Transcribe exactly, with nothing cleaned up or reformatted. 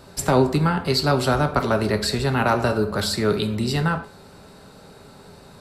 Aquesta última és la usada per la Direcció General d'Educació Indígena